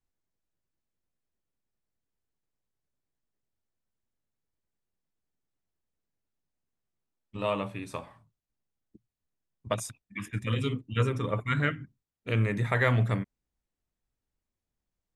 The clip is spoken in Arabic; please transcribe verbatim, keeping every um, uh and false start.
لا لا، في صح. بس بس انت لازم لازم تبقى فاهم ان دي حاجه مكمله.